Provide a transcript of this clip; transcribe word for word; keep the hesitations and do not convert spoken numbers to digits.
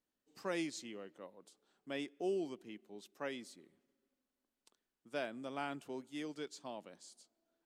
praise you, O God. May all the peoples praise you. Then the land will yield its harvest,